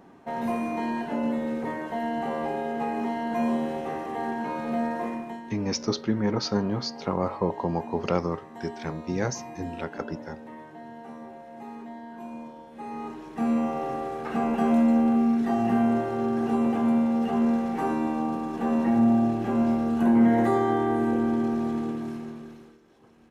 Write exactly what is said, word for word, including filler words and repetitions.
En estos primeros años trabajó como cobrador de tranvías en la capital.